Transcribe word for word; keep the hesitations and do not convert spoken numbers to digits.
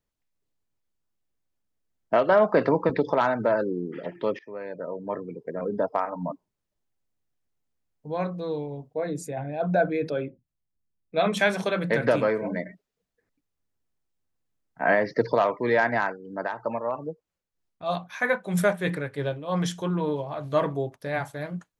والله ممكن انت ممكن تدخل عالم بقى الابطال شويه بقى ومارفل وكده وابدا في عالم مارفل. برضه كويس، يعني ابدا بايه طيب؟ لا مش عايز اخدها ابدا بالترتيب، بايرون فاهم؟ مان. عايز تدخل على طول يعني على المدعكه مره واحده. اه حاجه تكون فيها فكره كده، اللي هو مش كله ضرب وبتاع، فاهم؟